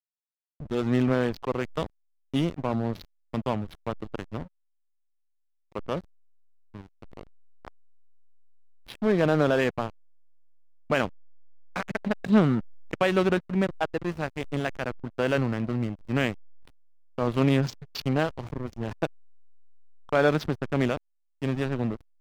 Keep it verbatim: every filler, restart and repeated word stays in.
dos mil nueve es correcto. Y vamos, ¿cuánto vamos? cuatro tres, ¿no? ¿cuatro dos? Muy ganando la arepa. Bueno. ¿Qué país logró el primer aterrizaje en la cara oculta de la Luna en dos mil diecinueve? ¿Estados Unidos, China o Rusia? ¿Cuál es la respuesta, Camila? Tienes diez segundos.